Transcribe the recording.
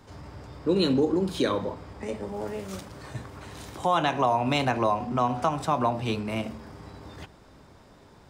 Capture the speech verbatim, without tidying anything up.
ลุงอย่างบุลุงเขียวบ่ไอ้กระโบได้เลยพ่อนักร้องแม่นักร้องน้องต้องชอบร้องเพลงแน่